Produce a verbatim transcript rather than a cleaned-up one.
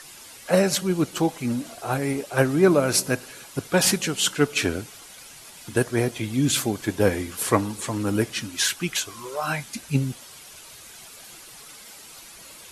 as we were talking, I, I realized that the passage of Scripture that we had to use for today from, from the lectionary speaks right in